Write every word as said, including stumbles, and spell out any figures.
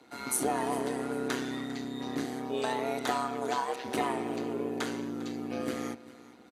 เราไม่ต้องรักกัน